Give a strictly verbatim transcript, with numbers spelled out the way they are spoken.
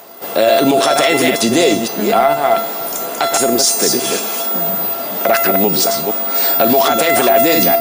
المنقطعين في الابتدائي أكثر من ستة آلاف، رقم مفزع. المنقطعين في الإعدادي